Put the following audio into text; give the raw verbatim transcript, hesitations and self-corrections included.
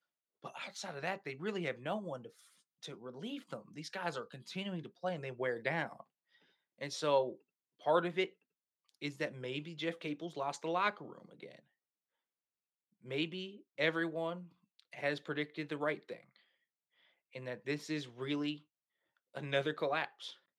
But outside of that, they really have no one to f- to relieve them. These guys are continuing to play and they wear down. And so part of it is that maybe Jeff Capel's lost the locker room again. Maybe everyone has predicted the right thing and that this is really another collapse.